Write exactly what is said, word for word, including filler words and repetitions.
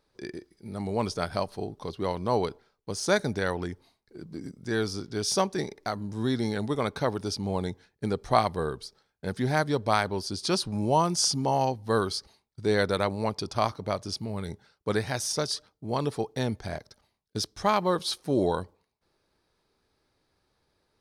it, number one, it's not helpful because we all know it. But secondarily, there's there's something I'm reading, and we're going to cover it this morning in the Proverbs. And if you have your Bibles, it's just one small verse there that I want to talk about this morning, but it has such wonderful impact. It's Proverbs four,